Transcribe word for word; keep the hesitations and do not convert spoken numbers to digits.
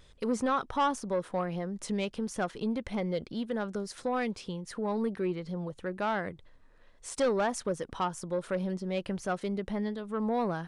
It was not possible for him to make himself independent even of those Florentines who only greeted him with regard. Still less was it possible for him to make himself independent of Romola,